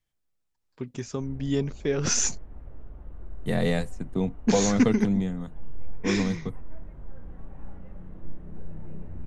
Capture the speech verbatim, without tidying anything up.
Porque son bien feos. Ya, ya, se estuvo un poco mejor que el mío, hermano. Un poco mejor.